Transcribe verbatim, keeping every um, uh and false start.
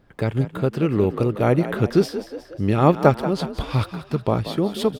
کرنہٕ خٲطرٕ لوکل گاڑِ کھٔژٕس، مےٚ آو تتھ منٛز پھکھ تہٕ باسیوم سۄ